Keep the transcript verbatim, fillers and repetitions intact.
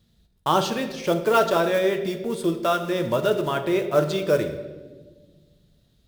આશ્રિત શંકરાચાર્યએ ટીપુ સુલતાનને મદદ માટે અરજી કરી.